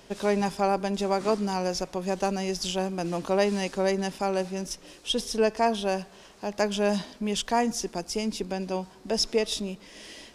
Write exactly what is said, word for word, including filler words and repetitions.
Kolejna fala będzie łagodna, ale zapowiadane jest, że będą kolejne i kolejne fale, więc wszyscy lekarze, ale także mieszkańcy, pacjenci będą bezpieczni